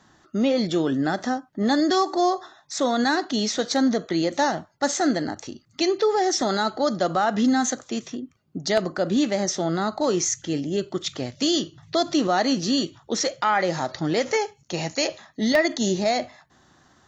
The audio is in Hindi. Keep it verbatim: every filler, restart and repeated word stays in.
मेल जोल न था। नंदो को सोना की स्वच्छंद प्रियता पसंद न थी, किंतु वह सोना को दबा भी ना सकती थी। जब कभी वह सोना को इसके लिए कुछ कहती तो तिवारी जी उसे आड़े हाथों लेते, कहते लड़की है